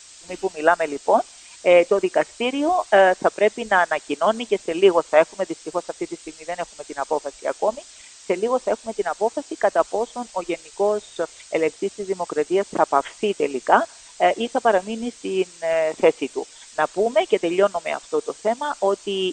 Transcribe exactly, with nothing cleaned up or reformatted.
που μιλάμε λοιπόν, ε, το δικαστήριο ε, θα πρέπει να ανακοινώνει και σε λίγο θα έχουμε, δυστυχώς αυτή τη στιγμή δεν έχουμε την απόφαση ακόμη, σε λίγο θα έχουμε την απόφαση κατά πόσον ο Γενικός Ελεγκτής της Δημοκρατίας θα παυθεί τελικά ε, ή θα παραμείνει στην ε, θέση του. Να πούμε και τελειώνω με αυτό το θέμα ότι